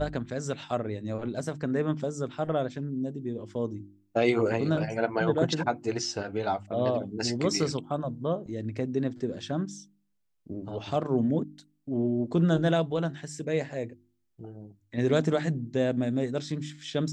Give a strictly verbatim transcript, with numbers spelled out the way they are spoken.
كان في عز الحر، يعني هو للاسف كان دايما في عز الحر علشان النادي بيبقى فاضي. ايوه فكنا ايوه ايوه، لما بنستغل ما الوقت يكونش ده. حد لسه بيلعب في النادي من اه الناس وبص الكبيره. سبحان الله، يعني كانت الدنيا بتبقى شمس اه. وحر وموت، وكنا نلعب ولا نحس بأي حاجة. مم. يعني دلوقتي الواحد ما ما يقدرش يمشي في الشمس